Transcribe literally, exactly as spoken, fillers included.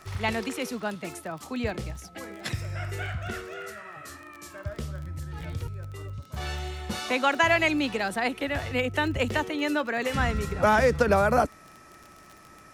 La noticia y su contexto. Julio Ríos. Te cortaron el micro, ¿sabes qué? No, están, estás teniendo problemas de micro. Ah, esto la verdad...